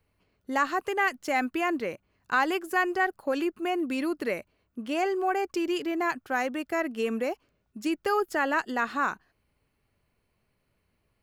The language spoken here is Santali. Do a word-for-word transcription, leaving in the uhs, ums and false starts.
ᱞᱟᱦᱟᱛᱮᱱᱟᱜ ᱪᱟᱢᱯᱤᱭᱚᱱ ᱨᱮ ᱟᱞᱮᱠᱡᱟᱱᱰᱟᱨ ᱠᱷᱚᱞᱤᱯᱢᱮᱱ ᱵᱤᱨᱩᱫᱷ ᱨᱮ ᱜᱮᱞ ᱢᱚᱬᱮ ᱴᱤᱲᱤᱡ ᱨᱮᱱᱟᱜ ᱴᱨᱟᱭᱵᱮᱠᱟᱨ ᱜᱮᱢ ᱨᱮ ᱡᱤᱛᱟᱹᱣ ᱪᱟᱞᱟᱜ ᱞᱟᱦᱟ